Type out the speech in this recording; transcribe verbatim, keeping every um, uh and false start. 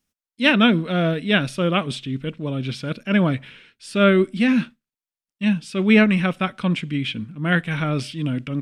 Yeah, no, uh, yeah, so that was stupid, what I just said. Anyway, so, yeah, yeah, so we only have that contribution. America has, you know, done